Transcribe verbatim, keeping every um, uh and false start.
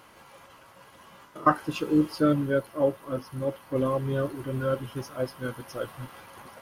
Der Arktische Ozean wird auch als Nordpolarmeer oder Nördliches Eismeer bezeichnet.